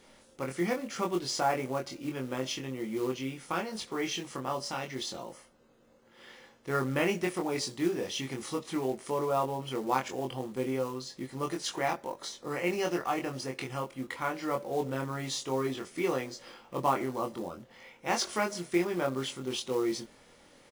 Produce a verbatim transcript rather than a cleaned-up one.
But if you're having trouble deciding what to even mention in your eulogy, find inspiration from outside yourself. There are many different ways to do this. You can flip through old photo albums or watch old home videos. You can look at scrapbooks or any other items that can help you conjure up old memories, stories, or feelings about your loved one. Ask friends and family members for their stories.